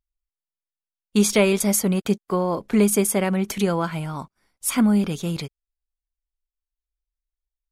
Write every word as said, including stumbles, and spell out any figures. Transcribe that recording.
이스라엘 자손이 듣고 블레셋 사람을 두려워하여 사무엘에게 이르되